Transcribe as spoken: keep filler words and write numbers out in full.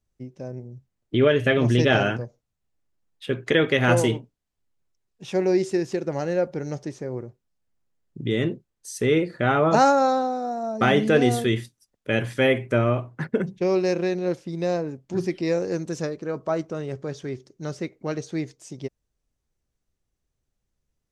y tan, Igual está no sé complicada. tanto. Yo creo que es así. Yo, yo lo hice de cierta manera, pero no estoy seguro. Bien. C, Java, ¡Ay, Python y mirá! Swift. Perfecto. Yo le erré en el final. Puse que antes había creado Python y después Swift. No sé cuál es Swift siquiera.